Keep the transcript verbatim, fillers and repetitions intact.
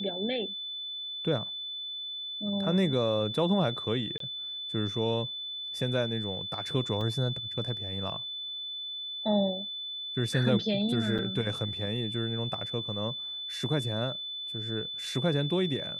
比较累。对啊，它那嗯，个交通还可以，就是说现在那种打车，主要是现在打车太便宜了，哦，就是现在很便宜就是吗？对很便宜，就是那种打车可能十块钱，就是十块钱多一点，